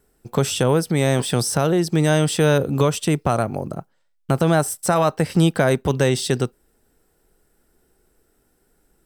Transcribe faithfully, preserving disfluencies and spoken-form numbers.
kościoły, zmieniają się sale i zmieniają się goście i para młoda. Natomiast cała technika i podejście do